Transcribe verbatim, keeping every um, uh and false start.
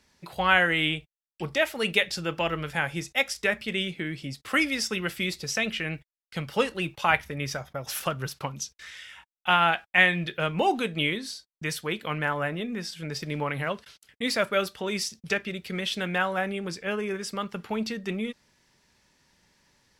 inquiry will definitely get to the bottom of how his ex-deputy, who he's previously refused to sanction, completely piked the New South Wales flood response. Uh, and uh, more good news this week on Mal Lanyon. This is from the Sydney Morning Herald. New South Wales Police Deputy Commissioner Mal Lanyon was earlier this month appointed the new